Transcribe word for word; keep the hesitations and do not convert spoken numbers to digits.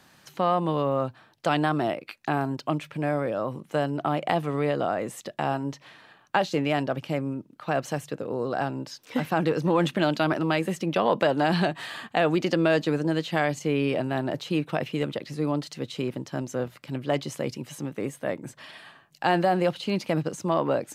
far more dynamic and entrepreneurial than I ever realised. And actually, in the end, I became quite obsessed with it all, and I found it was more entrepreneurial and dynamic than my existing job. And uh, uh, we did a merger with another charity and then achieved quite a few of the objectives we wanted to achieve in terms of kind of legislating for some of these things. And then the opportunity came up at SmartWorks.